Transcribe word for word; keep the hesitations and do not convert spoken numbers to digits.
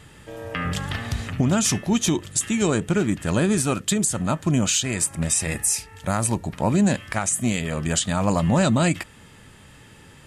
U našu kuću stigao je prvi televizor čim sam napunio šest meseci. Razlog kupovine kasnije je objašnjavala moja majka